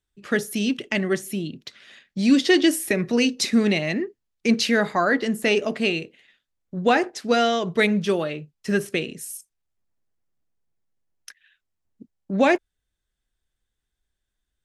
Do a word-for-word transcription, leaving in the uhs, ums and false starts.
perceived and received. You should just simply tune in into your heart and say, okay, what will bring joy to the space? What